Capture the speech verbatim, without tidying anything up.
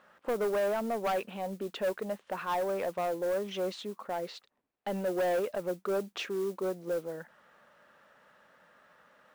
For the way on the right hand betokeneth the highway of our Lord Jesu Christ, and the way of a good, true, good liver.